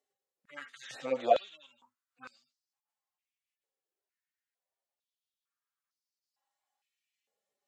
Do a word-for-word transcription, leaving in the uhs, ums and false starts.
Sistema de áudio?